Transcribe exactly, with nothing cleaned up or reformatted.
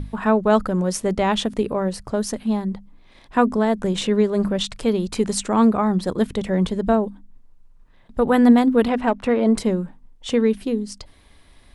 How welcome was the dash of the oars close at hand! How gladly she relinquished Kitty to the strong arms that lifted her into the boat. But when the men would have helped her into, she refused.